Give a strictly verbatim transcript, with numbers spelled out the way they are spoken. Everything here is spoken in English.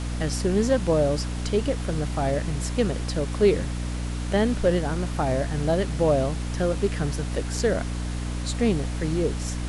As soon as it boils, take it from the fire and skim it till clear. Then put it on the fire and let it boil till it becomes a thick syrup. Strain it for use.